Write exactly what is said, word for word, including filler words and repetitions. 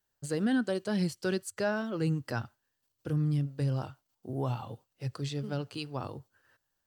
Zejména tady ta historická linka pro mě byla wow, jakože hmm. velký wow.